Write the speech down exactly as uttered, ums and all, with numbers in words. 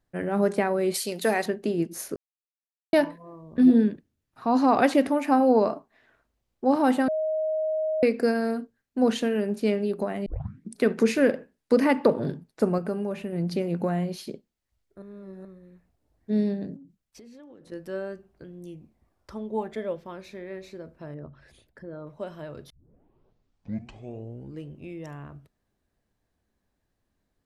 然后加微信，这还是第一次。哦，嗯，好好，而且通常我我好像会跟陌生人建立关系，就不是不太懂怎么跟陌生人建立关系。嗯，嗯其实我觉得，嗯，你通过这种方式认识的朋友，可能会很有趣，不同领域啊，